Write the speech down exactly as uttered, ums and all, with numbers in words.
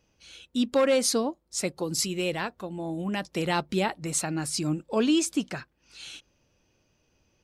Y por eso se considera como una terapia de sanación holística.